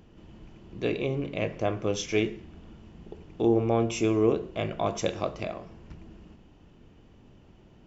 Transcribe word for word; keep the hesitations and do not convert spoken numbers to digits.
the Inn at Temple Street Woo Mon Chew Road and Orchard Hotel